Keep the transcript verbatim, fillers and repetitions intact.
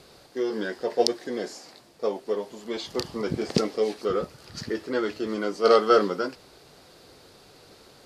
görmeyen kapalı kümes tavuklar otuz beş kırk günde kesilen tavuklara etine ve kemiğine zarar vermeden